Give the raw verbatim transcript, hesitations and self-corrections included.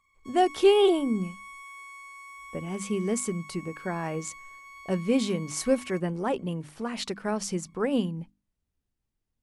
The king!" But as he listened to the cries, a vision swifter than lightning flashed across his brain.